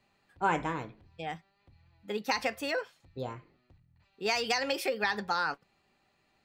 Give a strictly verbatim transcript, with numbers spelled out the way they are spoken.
Oh, I died. Yeah. Did he catch up to you? Yeah. Yeah, you gotta make sure you grab the bomb.